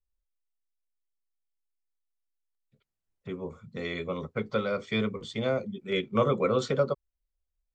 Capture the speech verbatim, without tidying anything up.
Sí, pues, eh, con respecto a la fiebre porcina, eh, no recuerdo si era